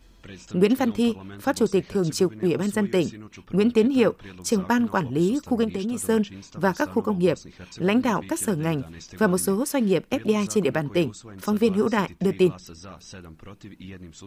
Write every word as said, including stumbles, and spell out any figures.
Nguyễn Văn Thi, Phó Chủ tịch Thường trực Ủy ban nhân dân tỉnh, Nguyễn Tiến Hiệu, Trưởng ban Quản lý Khu Kinh tế Nghi Sơn và các khu công nghiệp, lãnh đạo các sở ngành và một số doanh nghiệp ép đê i trên địa bàn tỉnh. Phóng viên Hữu Đại đưa tin.